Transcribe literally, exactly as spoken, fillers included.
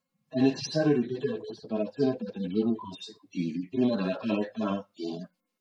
È necessario ripetere questa operazione per tre giorni consecutivi prima della tale mattina.